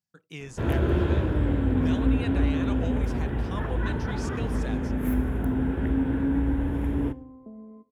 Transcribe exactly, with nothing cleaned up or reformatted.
is everything. Melanie and Diana always had complementary skill sets.